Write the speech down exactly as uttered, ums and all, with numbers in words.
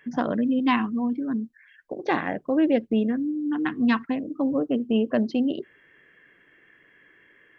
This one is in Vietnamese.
sợ nó như nào thôi, chứ còn cũng chả có cái việc gì nó nó nặng nhọc, hay cũng không có việc gì cần suy nghĩ.